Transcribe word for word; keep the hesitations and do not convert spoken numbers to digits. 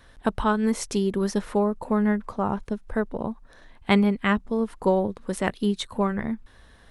Upon the steed was a four-cornered cloth of purple, and an apple of gold was at each corner.